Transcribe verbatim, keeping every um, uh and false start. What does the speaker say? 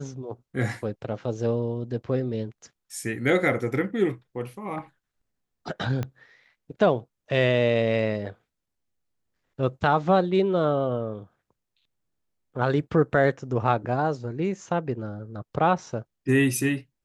mesmo. Foi para fazer o depoimento. Sei. Não, cara, tá tranquilo. Pode falar. Então, é, eu tava ali na ali por perto do Ragazzo ali, sabe, na, na praça. Sei, sei.